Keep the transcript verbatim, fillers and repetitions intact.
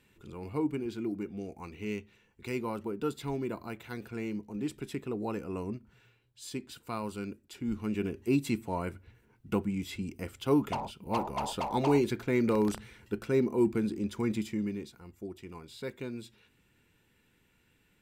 because I'm hoping there's a little bit more on here. Okay, guys, but it does tell me that I can claim on this particular wallet alone six thousand two hundred eighty-five W T F tokens. All right, guys, so I'm waiting to claim those. The claim opens in twenty-two minutes and forty-nine seconds.